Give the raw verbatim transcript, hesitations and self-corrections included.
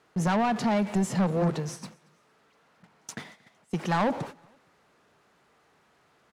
Sauerteig des Herodes. Sie glaubt,